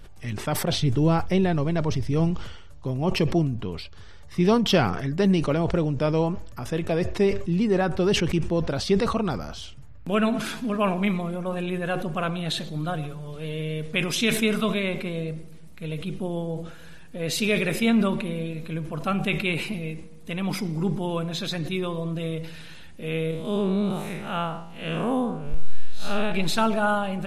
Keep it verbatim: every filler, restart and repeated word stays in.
El Zafra se sitúa en la novena posición con ocho puntos. Cidoncha, el técnico, le hemos preguntado acerca de este liderato de su equipo tras siete jornadas. Bueno, vuelvo a lo mismo. Yo lo del liderato para mí es secundario. Eh, pero sí es cierto que, que, que el equipo eh, sigue creciendo, que, que lo importante es que eh, tenemos un grupo en ese sentido donde eh, uh, uh, uh, uh, quien salga entre